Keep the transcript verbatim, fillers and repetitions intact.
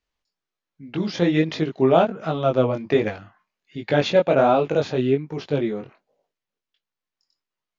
Dur seient circular en la davantera i caixa per a altre seient posterior.